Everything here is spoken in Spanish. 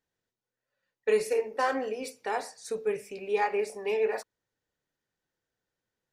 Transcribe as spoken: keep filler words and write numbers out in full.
Presentan listas superciliares negras